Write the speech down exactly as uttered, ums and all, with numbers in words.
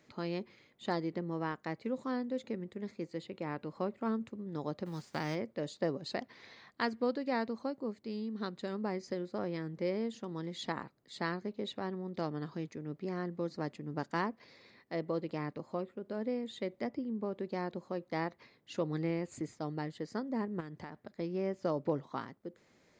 های شدید موقتی رو خواهند داشت که میتونه خیزش گرد و خاک رو هم تو نقاط مستعد داشته باشه. از باد و گرد و خاک گفتیم. همچنان برای سه روز آینده شمال شرق شرق کشورمون، دامنه های جنوبی البرز و جنوب غرب باد و گرد و خاک رو داره. شدت این باد و گرد و خاک در شمال سیستان بلوچستان در منطقه زابل خواهد بود.